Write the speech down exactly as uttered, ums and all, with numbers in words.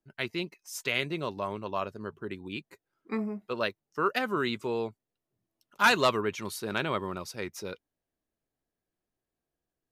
I think standing alone, a lot of them are pretty weak. Mm-hmm. But like Forever Evil, I love Original Sin. I know everyone else hates it.